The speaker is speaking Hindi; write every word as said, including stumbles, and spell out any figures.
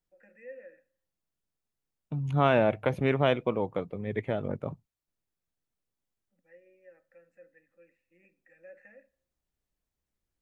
कर दिया जाए। हाँ यार, कश्मीर फाइल को लॉक कर दो मेरे ख्याल में तो। भाई आपका आंसर बिल्कुल ही गलत है।